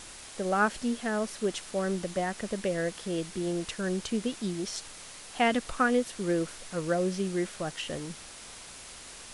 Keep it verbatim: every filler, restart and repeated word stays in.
The lofty house which formed the back of the barricade, being turned to the east, had upon its roof a rosy reflection.